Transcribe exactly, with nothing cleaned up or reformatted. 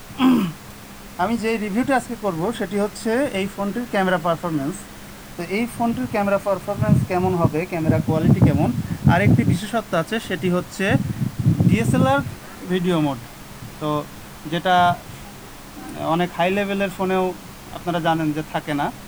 আমি যে রিভিউটা আজকে করব সেটি হচ্ছে এই ফোনটির ক্যামেরা পারফরমেন্স। তো এই ফোনটির ক্যামেরা পারফরমেন্স কেমন হবে, ক্যামেরা কোয়ালিটি কেমন, আর একটি বিশেষত্ব আছে সেটি হচ্ছে ডিএসএলআর ভিডিও মোড। তো যেটা অনেক হাই লেভেলের ফোনেও আপনারা জানেন যে থাকে না।